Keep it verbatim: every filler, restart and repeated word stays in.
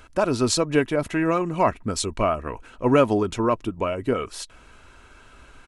That is a subject after your own heart, Messer Pyro, a revel interrupted by a ghost.